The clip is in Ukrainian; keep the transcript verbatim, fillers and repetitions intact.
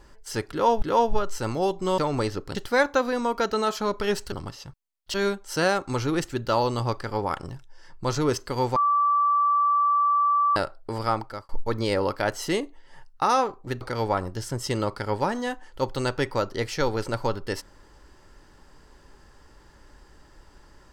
Це кльово, кльово, це модно, цьому ми і зупинимо. Четверта вимога до нашого пристрою – це можливість віддаленого керування. Можливість керування в рамках однієї локації, а від керування, дистанційного керування. Тобто, наприклад, якщо ви знаходитесь